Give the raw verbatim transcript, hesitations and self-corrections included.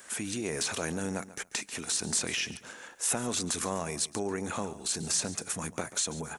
For years had I known that particular sensation, thousands of eyes boring holes in the centre of my back somewhere.